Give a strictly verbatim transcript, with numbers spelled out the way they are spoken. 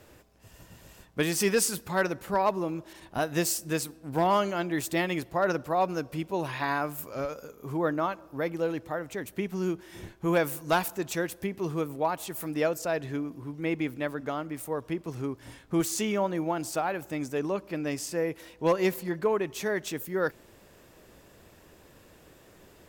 But you see, this is part of the problem. Uh, this this wrong understanding is part of the problem that people have uh, who are not regularly part of church. People who, who have left the church, people who have watched it from the outside, who, who maybe have never gone before, people who, who see only one side of things. They look and they say, well, if you go to church, if you're